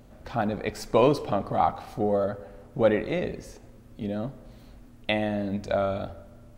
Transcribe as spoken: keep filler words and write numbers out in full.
kind of expose punk rock for what it is, you know? And uh,